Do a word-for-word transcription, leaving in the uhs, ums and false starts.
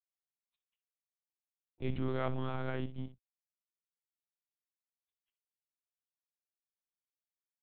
Ejura mara igi.